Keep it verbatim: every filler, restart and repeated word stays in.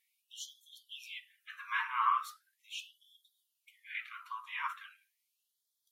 easier, and the man asked they should eat during until the afternoon.